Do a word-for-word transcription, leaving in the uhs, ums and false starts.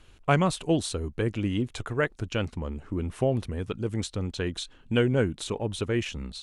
I must also beg leave to correct the gentleman who informed me that Livingstone takes no notes or observations.